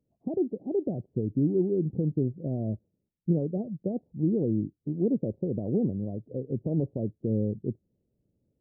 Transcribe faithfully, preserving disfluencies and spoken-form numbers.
How did how did that shape you in terms of uh, you know that that's really what does that say about women? Like it's almost like uh, it's